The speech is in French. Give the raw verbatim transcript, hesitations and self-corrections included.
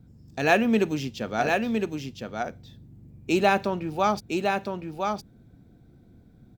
Elle a allumé les bougies de Shabbat, elle a allumé les bougies de Shabbat, et il a attendu voir, et il a attendu voir